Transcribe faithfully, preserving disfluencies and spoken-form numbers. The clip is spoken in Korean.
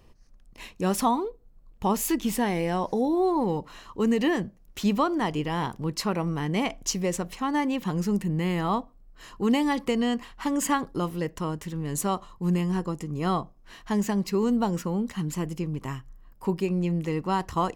여성 버스 기사예요. 오, 오늘은 비번 날이라 모처럼 만에 집에서 편안히 방송 듣네요. 운행할 때는 항상 러브레터 들으면서 운행하거든요. 항상 좋은 방송 감사드립니다. 고객님들과 더